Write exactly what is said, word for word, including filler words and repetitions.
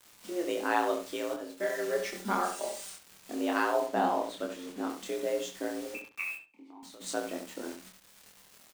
King of the Isle of Keelah is very rich and powerful, and the Isle of Bells, which is about two days' journey, is also subject to him.